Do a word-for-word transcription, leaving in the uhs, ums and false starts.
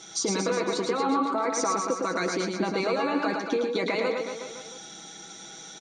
Sõime praegused jaamad kaheksa aastat tagasi, nad ei ole veel katki ja käivad